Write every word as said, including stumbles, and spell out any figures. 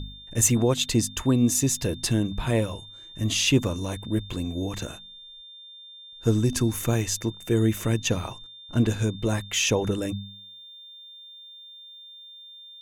as he watched his twin sister turn pale and shiver like rippling water. Her little face looked very fragile under her black shoulder length.